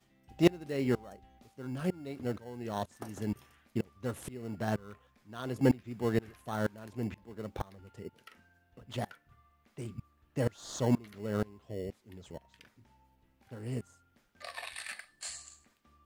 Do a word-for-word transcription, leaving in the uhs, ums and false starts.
At the end of the day, you're right. If they're nine and eight and they're going the off season, you know, they're feeling better. Not as many people are going to get fired. Not as many people are going to pound on the table. But Jack, they there's so many glaring holes in this roster. There is.